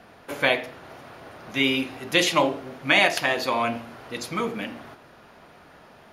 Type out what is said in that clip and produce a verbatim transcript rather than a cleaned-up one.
effect the additional mass has on its movement.